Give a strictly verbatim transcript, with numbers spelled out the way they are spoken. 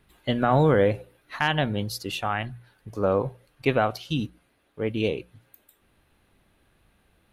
In Maori, "hana" means to shine, glow, give out heat, radiate.